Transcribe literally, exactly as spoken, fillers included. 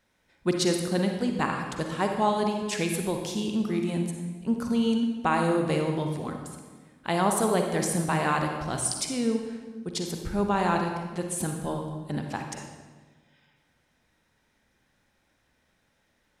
which is clinically backed with high-quality, traceable key ingredients in clean, bioavailable forms. I also like their Symbiotic Plus two, which is a probiotic that's simple and effective.